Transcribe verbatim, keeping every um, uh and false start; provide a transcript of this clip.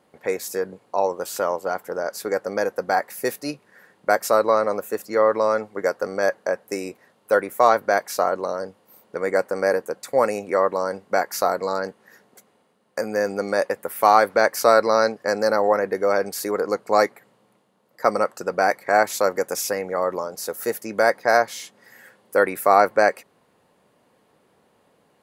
pasted all of the cells after that. So we got the met at the back fifty, backside line on the fifty yard line. We got the met at the thirty-five backside line. Then we got the met at the twenty yard line, backside line. And then the met at the five backside line. And then I wanted to go ahead and see what it looked like coming up to the back hash. So I've got the same yard line. So fifty back hash, thirty-five back